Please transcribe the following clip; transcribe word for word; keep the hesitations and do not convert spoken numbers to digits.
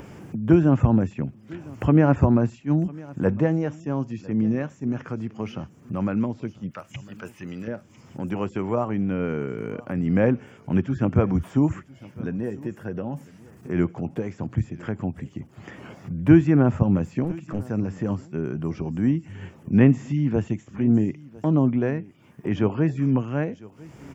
Deux informations. Première information, la dernière séance du séminaire, c'est mercredi prochain. Normalement, ceux qui participent à ce séminaire ont dû recevoir une, euh, un email. On est tous un peu à bout de souffle. L'année a été très dense et le contexte, en plus, est très compliqué. Deuxième information qui concerne la séance d'aujourd'hui, Nancy va s'exprimer en anglais et je résumerai